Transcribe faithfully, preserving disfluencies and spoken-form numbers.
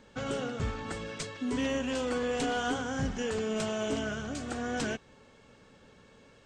मेरो याद